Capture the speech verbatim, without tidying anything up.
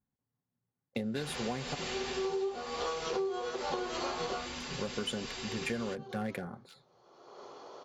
In this white represent degenerate digons.